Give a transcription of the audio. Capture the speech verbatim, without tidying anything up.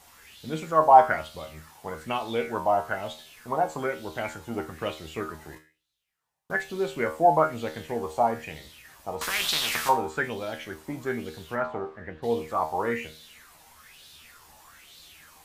And this is our bypass button. When it's not lit, we're bypassed. And when that's lit, we're passing through the compressor circuitry. Next to this, we have four buttons that control the side chain. Now the side chain is part of the signal that actually feeds into the compressor and controls its operation.